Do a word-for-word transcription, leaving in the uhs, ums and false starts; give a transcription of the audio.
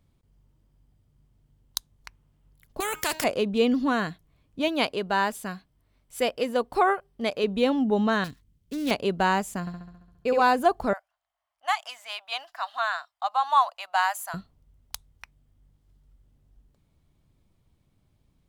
Kor kaka ebien ho a, yenya ebaasa. Sɛ edze kor na ebien bɔ mu a, inya ebaasa. Ewɔ adze kor na edze ebien ka ho a, ɔbɛma wo ebaasa.